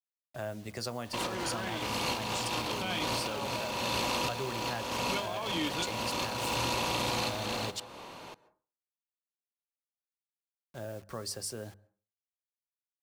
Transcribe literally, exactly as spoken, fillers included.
um, because I wanted to focus on adding lines to the build. So um, I'd already had well, uh, I'll use James Path um, uh, processor